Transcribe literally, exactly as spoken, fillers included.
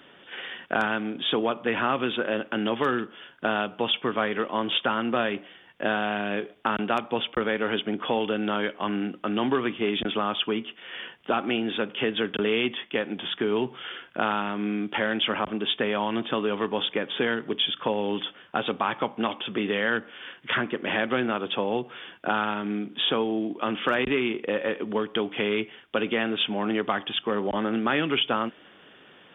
Um, so what they have is a, another uh, bus provider on standby, uh, and that bus provider has been called in now on a number of occasions last week. That means that kids are delayed getting to school. Um, parents are having to stay on until the other bus gets there, which is called as a backup, not to be there. I can't get my head around that at all. Um, so on Friday it, it worked okay, but again this morning you're back to square one. And my understanding